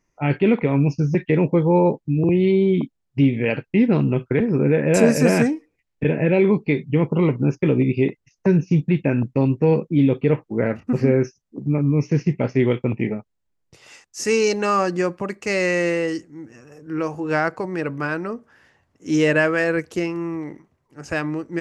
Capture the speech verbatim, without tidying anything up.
aquí lo que vamos es de que era un juego muy divertido, ¿no crees? Era, Sí, era, sí, era, sí. era, era algo que yo me acuerdo la primera vez que lo vi, dije, es tan simple y tan tonto y lo quiero jugar. O sea, es- no, no sé si pasa igual contigo. Sí, no, yo porque mm, lo jugaba con mi hermano y era ver quién, o sea, mu-